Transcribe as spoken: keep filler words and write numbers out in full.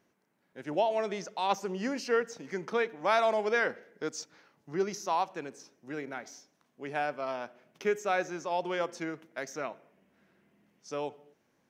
If you want one of these awesome Yoon shirts, you can click right on over there. It's really soft and it's really nice. We have uh, kid sizes all the way up to X L. So